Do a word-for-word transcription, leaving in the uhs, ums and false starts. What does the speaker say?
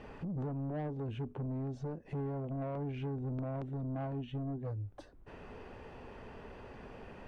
da moda japonesa é a loja de moda mais elegante.